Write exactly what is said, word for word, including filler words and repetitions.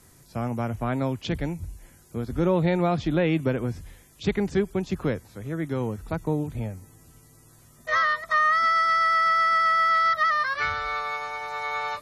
Song about a fine old chicken who was a good old hen while she laid, but it was chicken soup when she quit. So here we go with Cluck Old Hen.